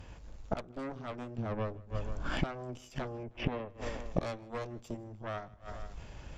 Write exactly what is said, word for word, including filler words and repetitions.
Abdul Halim Haron, Han Chang-chieh, and Wen Jinhua.